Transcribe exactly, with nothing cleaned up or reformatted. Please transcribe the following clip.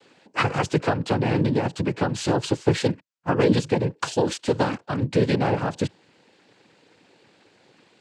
That has to come to an end, and you have to become self-sufficient. Are Rangers getting close to that? And do they now have to